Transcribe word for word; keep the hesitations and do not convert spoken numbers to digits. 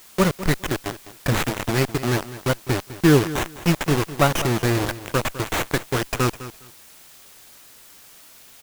What a picture as these naked men left their fearless into the flashing band of trusted stick-white churches.